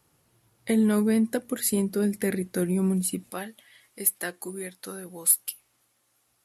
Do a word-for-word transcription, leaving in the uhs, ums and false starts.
El noventa por ciento del territorio municipal está cubierto de bosque.